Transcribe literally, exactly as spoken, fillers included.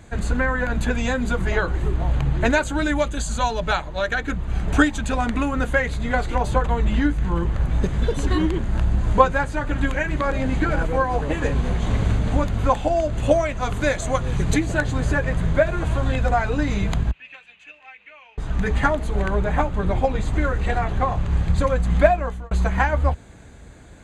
And Samaria and to the ends of the earth. And that's really what this is all about. Like, I could preach until I'm blue in the face and you guys could all start going to youth group. But that's not going to do anybody any good if we're all hidden. What the whole point of this, what Jesus actually said, it's better for me that I leave, because until I go, the counselor or the helper, the Holy Spirit cannot come. So it's better for us to have the